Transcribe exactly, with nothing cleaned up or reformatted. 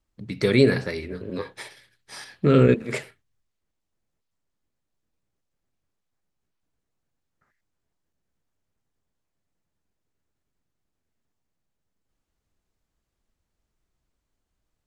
Y te orinas ahí, no, no. No,